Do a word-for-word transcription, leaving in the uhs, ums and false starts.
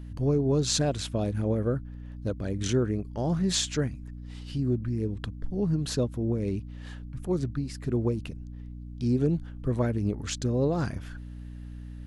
Boy was satisfied, however, that by exerting all his strength he would be able to pull himself away before the beast could awaken, even providing it were still alive.